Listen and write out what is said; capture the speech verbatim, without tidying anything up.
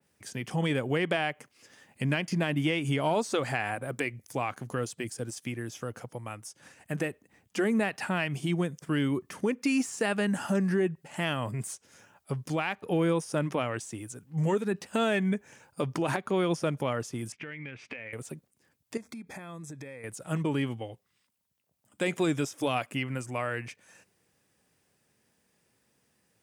And he told me that way back in nineteen ninety-eight, he also had a big flock of grosbeaks at his feeders for a couple months, and that during that time, he went through twenty-seven hundred pounds of black oil sunflower seeds, more than a ton of black oil sunflower seeds during their stay. It was like fifty pounds a day. It's unbelievable. Thankfully, this flock, even as large